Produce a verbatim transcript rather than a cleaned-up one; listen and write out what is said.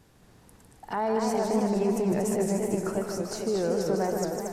I just have been using Assistant Eclipse two, so that's